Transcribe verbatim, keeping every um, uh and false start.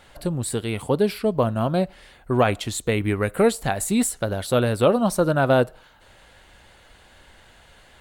موسیقی خودش رو با نام Righteous Baby Records تأسیس و در سال هزار و نهصد و نود